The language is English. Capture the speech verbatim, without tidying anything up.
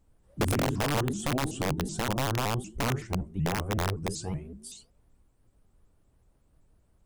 These road is also the southernmost portion of the Avenue of the Saints.